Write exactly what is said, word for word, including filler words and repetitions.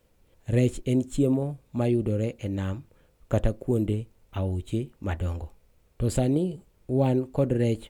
Rech en chiemo mayudore e nam kata kuonde aoche madongo. To sani wan kod rech